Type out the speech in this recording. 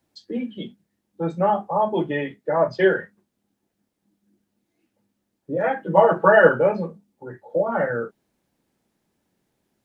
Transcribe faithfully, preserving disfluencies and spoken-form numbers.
speaking does not obligate God's hearing. The act of our prayer doesn't require